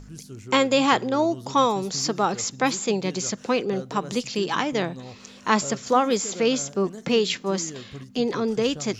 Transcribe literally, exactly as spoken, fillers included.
And they had no qualms about expressing their disappointment publicly either, as the florist's Facebook page was inundated